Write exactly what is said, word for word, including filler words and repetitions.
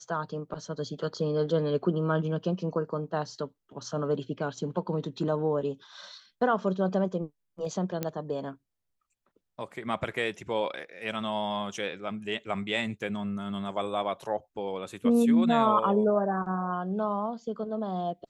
state in passato situazioni del genere, quindi immagino che anche in quel contesto possano verificarsi, un po' come tutti i lavori, però fortunatamente mi è sempre andata bene. Ok, ma perché tipo erano, cioè l'ambi- l'ambiente non, non avvallava troppo la situazione? No, o... allora no, secondo me